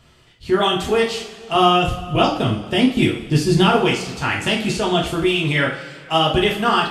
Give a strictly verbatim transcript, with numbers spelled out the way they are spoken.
Here on Twitch, uh, welcome. Thank you. This is not a waste of time. Thank you so much for being here. Uh, but if not,